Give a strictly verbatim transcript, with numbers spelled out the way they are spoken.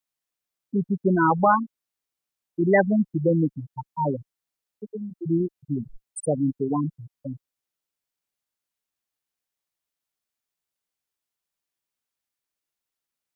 ikuku na-agba eleven kilometers per hour, taking through the seventy-one percent.